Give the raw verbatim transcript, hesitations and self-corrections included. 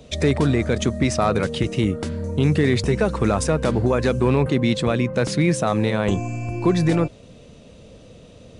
रिश्ते को लेकर चुप्पी साध रखी थी। इनके रिश्ते का खुलासा तब हुआ जब दोनों के बीच वाली तस्वीर सामने आई। कुछ दिनों